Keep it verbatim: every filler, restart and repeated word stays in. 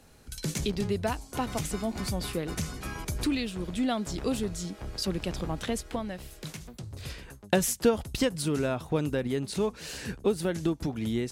Et de débats pas forcément consensuels. Tous les jours du lundi au jeudi sur le quatre-vingt-treize virgule neuf. Astor Piazzolla, Juan D'Arienzo, Osvaldo Pugliese.